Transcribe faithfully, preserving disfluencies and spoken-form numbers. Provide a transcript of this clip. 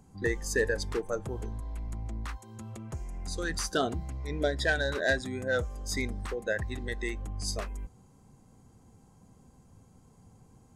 click set as profile photo. So it's done. In my channel, as you have seen before, that it may take some